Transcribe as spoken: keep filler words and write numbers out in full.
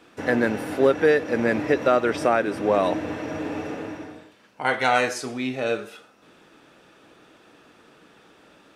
and then flip it and then hit the other side as well. Alright guys, so we have